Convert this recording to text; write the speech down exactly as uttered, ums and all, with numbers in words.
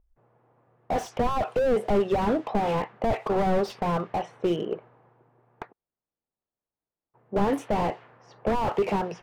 A sprout is a young plant that grows from a seed. Once that sprout becomes